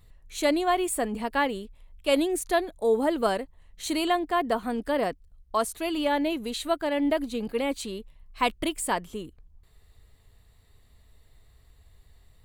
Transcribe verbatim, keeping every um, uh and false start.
शनिवारी संध्याकाळी केनिंग्स्टन ओव्हलवर श्रीलंका दहन करत ऑस्ट्रेलियाने विश्वकरंडक जिंकण्याची हॅट्ट्रिक साधली.